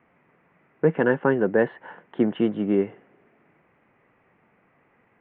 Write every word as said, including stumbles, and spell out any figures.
Where Can I Find The Best Kimchi Jjigae